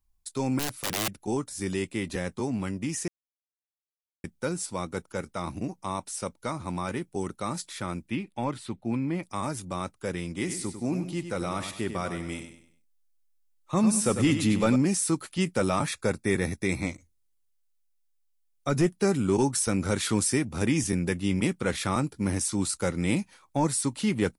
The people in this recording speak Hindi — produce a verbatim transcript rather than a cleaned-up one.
तो मैं फरीदकोट जिले के जैतो मंडी से तल स्वागत करता हूं आप सबका हमारे पॉडकास्ट शांति और सुकून में। आज बात करेंगे सुकून की तलाश के बारे में। हम सभी जीवन में सुख की तलाश करते रहते हैं। अधिकतर लोग संघर्षों से भरी जिंदगी में प्रशांत महसूस करने और सुखी व्यक्ति